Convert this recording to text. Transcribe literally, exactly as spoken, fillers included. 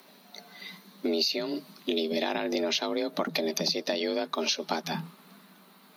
Misión: liberar al dinosaurio porque necesita ayuda con su pata.